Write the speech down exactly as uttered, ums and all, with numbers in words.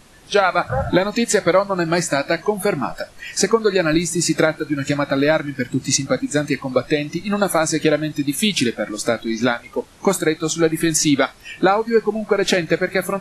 Java. La notizia però non è mai stata confermata. Secondo gli analisti si tratta di una chiamata alle armi per tutti i simpatizzanti e combattenti in una fase chiaramente difficile per lo Stato islamico, costretto sulla difensiva. L'audio è comunque recente perché affronta